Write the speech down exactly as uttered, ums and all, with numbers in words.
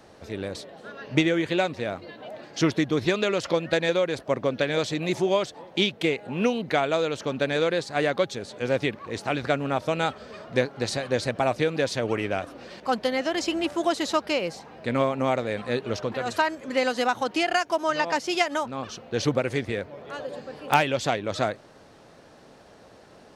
Videovigilancia, sustitución de los contenedores por contenedores ignífugos y que nunca al lado de los contenedores haya coches, es decir, establezcan una zona de, de, de separación de seguridad. ¿Contenedores ignífugos eso qué es? Que no, no arden. Eh, los contenedores. ¿Están de los de bajo tierra como en no, la casilla? No. No, de superficie. Ah, de superficie. Hay, los hay, los hay.